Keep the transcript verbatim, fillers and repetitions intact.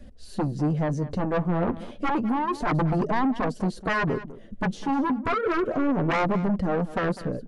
Susie has a tender heart, and it grieves her to be unjustly scolded, but she would bear it all rather than tell a falsehood.